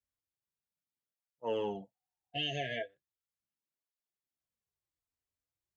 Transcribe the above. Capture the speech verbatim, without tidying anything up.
おお。ああ、はいはい。